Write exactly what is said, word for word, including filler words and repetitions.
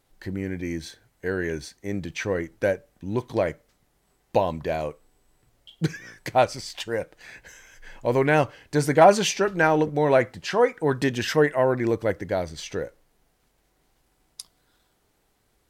communities, areas in Detroit that look like bombed out Gaza Strip. Although now, does the Gaza Strip now look more like Detroit, or did Detroit already look like the Gaza Strip?